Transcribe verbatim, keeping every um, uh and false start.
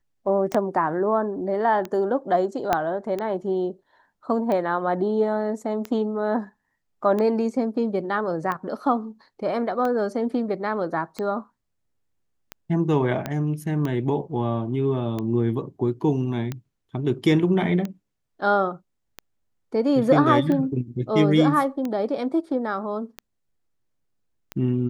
Ồ, trầm cảm luôn. Thế là từ lúc đấy chị bảo là thế này thì không thể nào mà đi ờ, xem phim, ờ, có nên đi xem phim Việt Nam ở rạp nữa không? Thế em đã bao giờ xem phim Việt Nam ở rạp chưa? Em rồi ạ, em xem mấy bộ ờ, như ờ, Người vợ cuối cùng này, Thám Tử Kiên lúc nãy đấy. Ờ, thế thì Cái giữa phim hai đấy là phim, cùng cái ờ giữa series. hai phim đấy thì em thích phim nào hơn?